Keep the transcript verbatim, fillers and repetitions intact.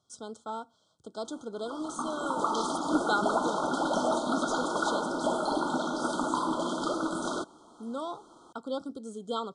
Освен това, така че определено не са данните, които се случват често. Но, ако някой ме пита за идеална